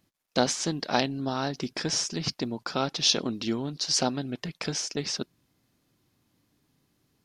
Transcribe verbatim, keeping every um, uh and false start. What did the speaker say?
Das sind einmal die Christlich-Demokratische Union zusammen mit der Christlich-Sozialdemokratischen